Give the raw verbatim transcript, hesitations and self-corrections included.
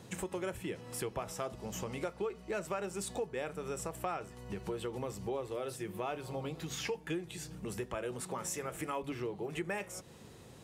de fotografia, seu passado com sua amiga Chloe e as várias descobertas dessa fase. Depois de algumas boas horas e vários momentos chocantes, nos deparamos com a cena final do jogo, onde Max